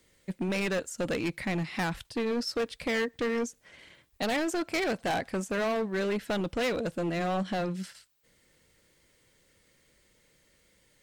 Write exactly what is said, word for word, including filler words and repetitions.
made it so that you kind of have to switch characters. And I was okay with that, because they're all really fun to play with, and they all have